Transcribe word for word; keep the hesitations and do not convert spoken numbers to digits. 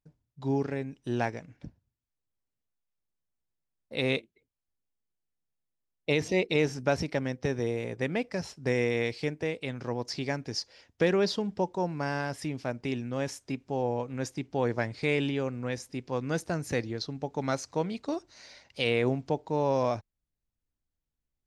Gurren Lagann. Eh, Ese es básicamente de, de mechas, de gente en robots gigantes, pero es un poco más infantil, no es tipo, no es tipo Evangelio, no es tipo, no es tan serio, es un poco más cómico, eh, un poco.